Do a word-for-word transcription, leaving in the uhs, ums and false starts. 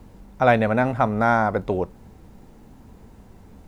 อะไรเนี่ยมานั่งทำหน้าเป็นตูด